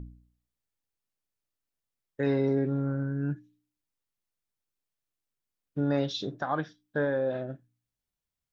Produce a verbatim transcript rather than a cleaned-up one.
آم، ماشي. انت عارف آه،